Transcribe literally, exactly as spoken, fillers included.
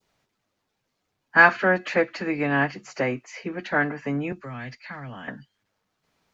After a trip to the United States, he returned with a new bride, Caroline.